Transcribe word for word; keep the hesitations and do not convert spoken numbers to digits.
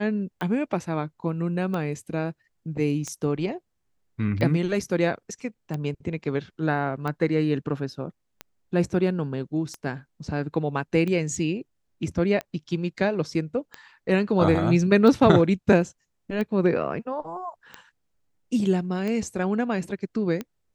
a mí me pasaba con una maestra de historia. A Ujú. mí la historia, es que también tiene que ver la materia y el profesor. La historia no me gusta, o sea, como materia en sí, historia y química, lo siento, eran como de Ajá. mis menos favoritas. Era como de, ay, no. Y la maestra, una maestra que tuve,